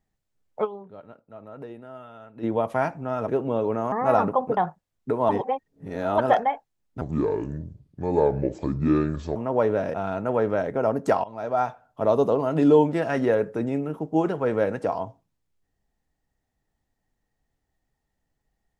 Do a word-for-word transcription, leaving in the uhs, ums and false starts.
Ừ. Rồi nó nó nó đi nó đi qua Pháp, nó là cái ước mơ của nó, nó À, làm đúng công việc nó, à? đúng rồi. Ồ, đấy, Thì ờ, hấp nó là dẫn đấy. Hấp dẫn. Nó làm một thời gian xong nó quay về, à, nó quay về cái đầu nó chọn lại ba. Hồi đó tôi tưởng là nó đi luôn chứ ai giờ tự nhiên nó khúc cuối nó quay về nó chọn.